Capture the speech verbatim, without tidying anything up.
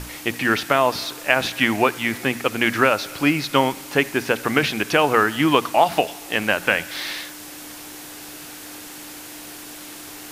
If your spouse asks you what you think of the new dress, please don't take this as permission to tell her you look awful in that thing.